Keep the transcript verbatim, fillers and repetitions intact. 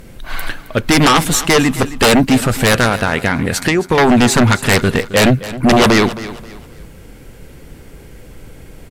Og det er meget forskelligt, hvordan de forfattere, der er i gang med at skrive bogen, ligesom har grebet det an. Men jeg vil jo